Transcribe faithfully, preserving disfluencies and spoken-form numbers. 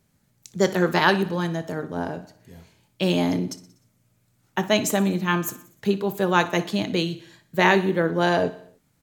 that they're valuable and that they're loved. Yeah. And I think so many times people feel like they can't be valued or loved